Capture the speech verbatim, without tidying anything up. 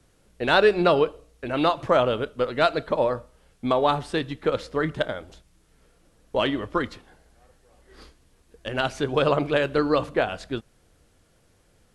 And I didn't know it, and I'm not proud of it, but I got in the car, and my wife said, you cussed three times while you were preaching. And I said, well, I'm glad they're rough guys, because